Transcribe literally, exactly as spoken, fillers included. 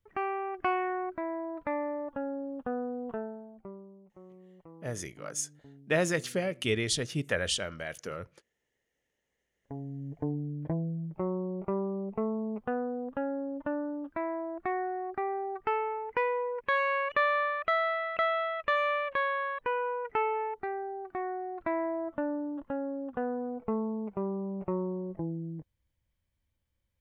Ez igaz. De ez egy felkérés egy hiteles embertől.